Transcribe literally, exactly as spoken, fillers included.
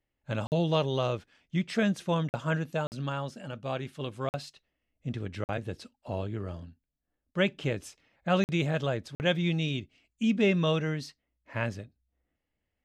and a whole lot of love, you transformed one hundred thousand miles and a body full of rust into a drive that's all your own. Brake kits, L E D headlights, whatever you need, eBay Motors has it.